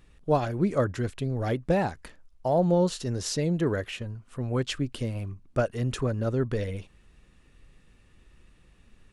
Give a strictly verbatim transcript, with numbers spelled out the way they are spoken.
Why, we are drifting right back, almost in the same direction from which we came, but into another bay.